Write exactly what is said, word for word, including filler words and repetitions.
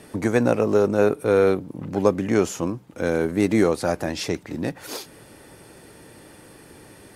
Güven aralığını e, bulabiliyorsun, e, veriyor zaten şeklini.